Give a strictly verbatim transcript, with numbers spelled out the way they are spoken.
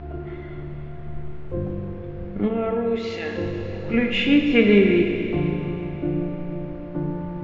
Маруся, включи телевизор.